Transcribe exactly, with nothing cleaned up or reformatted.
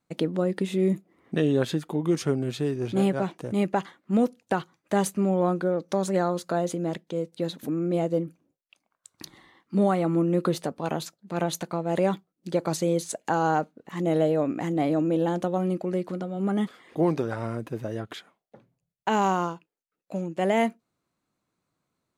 sekin voi kysyä. Niin, ja sitten kun kysyy, niin siitä se niinpä, lähtee. Niinpä, mutta tästä mulla on kyllä tosi hauska esimerkki, että jos kun mietin mua ja mun nykyistä paras, parasta kaveria, joka siis ää, hänellä ei ole, hän ei ole millään tavalla niin kuin liikuntavammainen. Kuuntelehan hän tätä jaksoa? Ää, kuuntelee.